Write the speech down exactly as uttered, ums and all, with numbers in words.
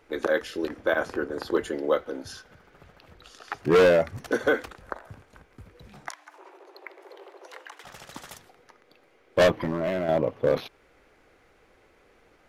is actually faster than switching weapons. Yeah. Fucking ran out of us.